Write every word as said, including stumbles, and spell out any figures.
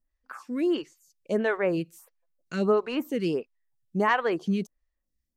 increase in the rates of obesity. Natalie, can you